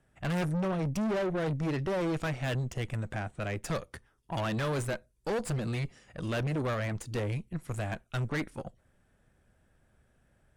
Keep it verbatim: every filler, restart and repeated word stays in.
and I have no idea where I'd be today if I hadn't taken the path that I took. All I know is that ultimately it led me to where I am today, and for that I'm grateful.